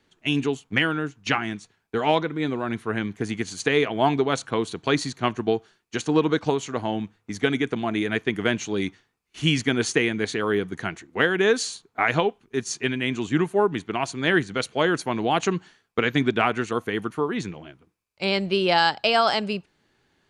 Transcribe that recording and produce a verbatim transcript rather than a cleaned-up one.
Angels, Mariners, Giants. They're all going to be in the running for him because he gets to stay along the West Coast, a place he's comfortable, just a little bit closer to home. He's going to get the money, and I think eventually he's going to stay in this area of the country. Where it is, I hope it's in an Angels uniform. He's been awesome there. He's the best player. It's fun to watch him, but I think the Dodgers are favored for a reason to land him. And the uh, A L M V P